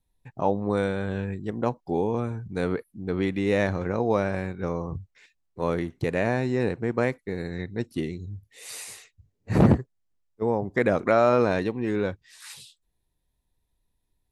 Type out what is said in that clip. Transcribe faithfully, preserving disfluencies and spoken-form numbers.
ông ờ, giám đốc của N- Nvidia hồi đó qua rồi ngồi trà đá với lại mấy bác ờ, nói chuyện, đúng không? Cái đợt đó là giống như là